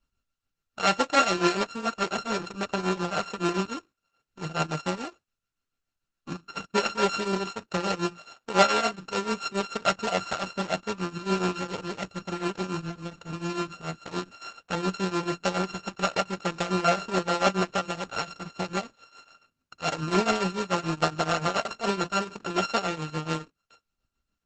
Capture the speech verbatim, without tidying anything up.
على فكرة يعني أنا في مكان أصلا في مكان من أقفل مني مع مثلا في أحلى شيء من الستة يعني وأنا بتجوز في نفس الأكل أصلا أكل بيجي من جزء من الأكل كمان إني هذا كمان مش عارفة إيه أو مثلا بنشتغل في فكرة الأكل صدقني لو إحنا زودنا كذا هيبقى أحسن حاجة فالدنيا لذيذة جدا. ده هو أصلا المكان بتبقى ماشية على الجهاز.